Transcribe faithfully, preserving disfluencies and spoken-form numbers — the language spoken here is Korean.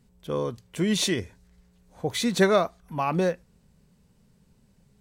저 주희 씨, 혹시 제가 마음에